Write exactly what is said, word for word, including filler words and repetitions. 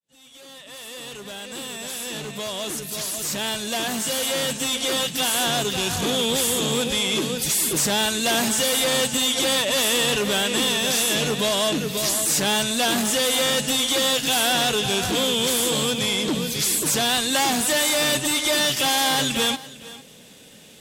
باز چند لحظه دیگه غرق خونی، چند لحظه دیگه اربن ارباب، چند لحظه دیگه غرق خونی، چند لحظه دیگه قلب